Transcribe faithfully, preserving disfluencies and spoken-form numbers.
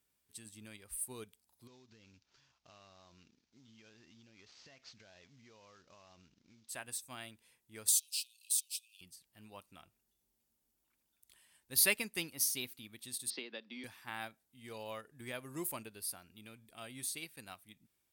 such as you know your food, clothing, um, your you know your sex drive, your um, satisfying your social, social needs and whatnot. The second thing is safety, which is to say that do you have your do you have a roof under the sun? You know, are you safe enough? You,